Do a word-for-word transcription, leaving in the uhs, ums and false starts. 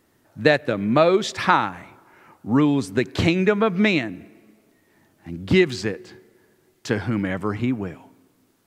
that the Most High rules the kingdom of men and gives it to whomever He will.